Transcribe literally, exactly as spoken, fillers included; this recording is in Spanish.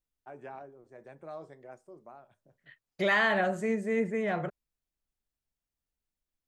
Ah, ya, o sea, ya entrados en gastos, va. Claro, sí, sí, sí. Aparte